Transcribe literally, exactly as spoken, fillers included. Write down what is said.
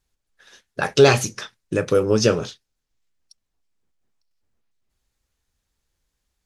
La clásica, le podemos llamar.